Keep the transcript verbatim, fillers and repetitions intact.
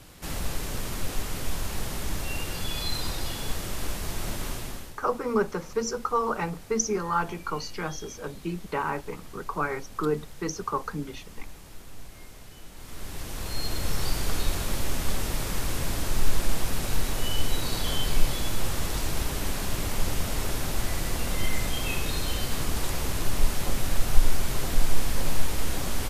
Coping with the physical and physiological stresses of deep diving requires good physical conditioning.